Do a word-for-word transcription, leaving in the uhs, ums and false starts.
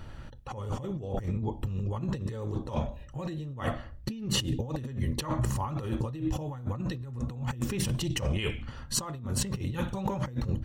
台海和平活同穩定嘅活動。我哋認為堅持我哋嘅原則，反對嗰啲破壞穩定嘅活動係非常之重要。沙利文星期一剛剛係同